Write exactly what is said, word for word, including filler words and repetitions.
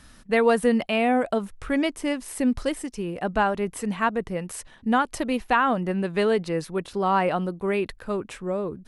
There was an air of primitive simplicity about its inhabitants, not to be found in the villages which lie on the great coach roads.